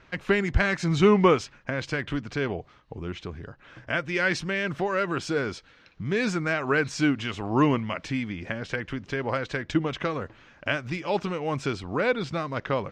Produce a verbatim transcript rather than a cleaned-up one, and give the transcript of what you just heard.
Fanny packs and Zumbas. Hashtag tweet the table. Oh, they're still here. At the Iceman Forever says, Miz in that red suit just ruined my T V. Hashtag tweet the table. Hashtag too much color. At the Ultimate One says, red is not my color.